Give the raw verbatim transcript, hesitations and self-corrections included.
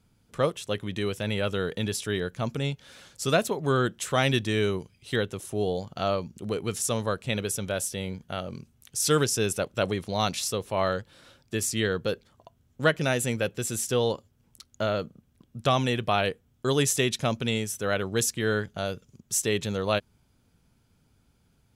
approach like we do with any other industry or company. So that's what we're trying to do here at The Fool uh, with, with some of our cannabis investing um, services that, that we've launched so far this year. But recognizing that this is still uh, dominated by early stage companies, they're at a riskier uh, stage in their life.